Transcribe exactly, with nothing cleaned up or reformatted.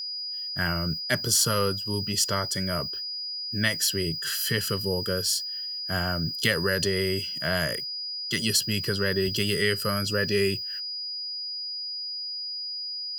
Um, episodes will be starting up next week, fifth of August. Um, get ready, uh, get your speakers ready, get your earphones ready.